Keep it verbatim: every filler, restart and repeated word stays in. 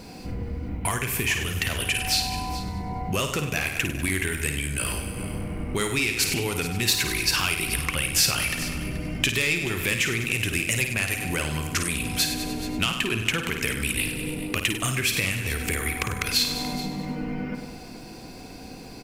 Artificial Intelligence. Welcome back to Weirder Than You Know, where we explore the mysteries hiding in plain sight. Today we're venturing into the enigmatic realm of dreams, not to interpret their meaning, but to understand their very purpose.